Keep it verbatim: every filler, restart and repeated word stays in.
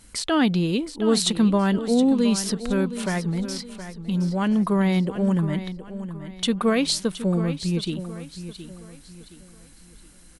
The next idea was to combine all these superb fragments in one grand ornament to grace the form of beauty.